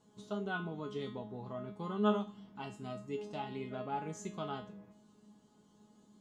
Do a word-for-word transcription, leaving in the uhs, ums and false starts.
دوستان در مواجهه با بحران کرونا را از نزدیک تحلیل و بررسی کند.